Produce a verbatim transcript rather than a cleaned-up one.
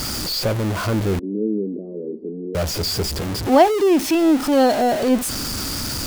seven hundred million dollars in U S assistance. When do you think uh, uh, it's